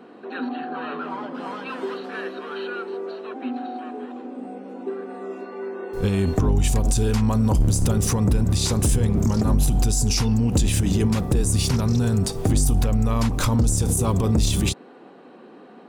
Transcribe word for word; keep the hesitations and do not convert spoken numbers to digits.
детских кадров не упускай свой шанс вступить в свободу. Ey Bro, ich warte immer noch, bis dein Front endlich anfängt. Mein Name zu dissen schon mutig für jemand, der sich Nan nennt. Wie es zu deinem Namen kam, ist jetzt aber nicht wichtig.